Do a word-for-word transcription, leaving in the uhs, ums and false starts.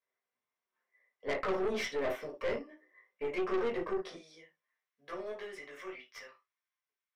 La corniche de la fontaine est décorée de coquilles, d'ondes et de volutes.